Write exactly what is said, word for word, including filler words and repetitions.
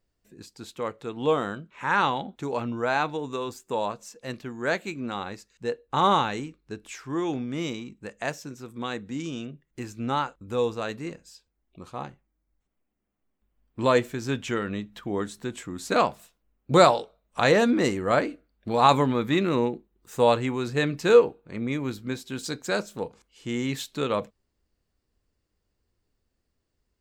is to start to learn how to unravel those thoughts and to recognize that I, the true me, the essence of my being, is not those ideas. L'chai. Life is a journey towards the true self. Well, I am me, right? Well, Avram Avinu thought he was him too. I mean, he was Mister Successful. He stood up